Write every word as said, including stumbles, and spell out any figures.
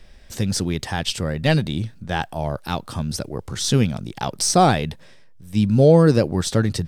things that we attach to our identity that are outcomes that we're pursuing on the outside, the more that we're starting to